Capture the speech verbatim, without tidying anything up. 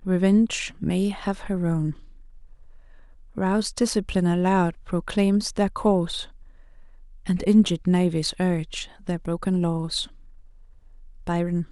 Revenge may have her own. Roused discipline aloud proclaims their cause, and injured navies urge their broken laws. Byron.